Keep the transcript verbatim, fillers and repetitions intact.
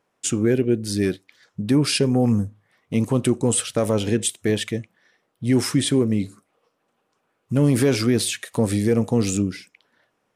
soberba dizer: Deus chamou-me enquanto eu consertava as redes de pesca e eu fui seu amigo. Não invejo esses que conviveram com Jesus.